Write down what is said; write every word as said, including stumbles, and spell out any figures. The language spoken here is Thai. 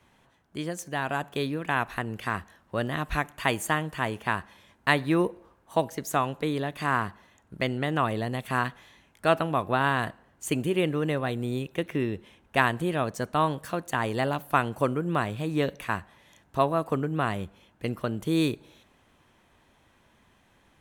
ดิฉันสุดารัตน์เกยุราพันธ์ค่ะหัวหน้าพรรคไทยสร้างไทยค่ะอายุหกสิบสองปีแล้วค่ะเป็นแม่หน่อยแล้วนะคะก็ต้องบอกว่าสิ่งที่เรียนรู้ในวัยนี้ก็คือการที่เราจะต้องเข้าใจและรับฟังคนรุ่นใหม่ให้เยอะค่ะเพราะว่าคนรุ่นใหม่เป็นคนที่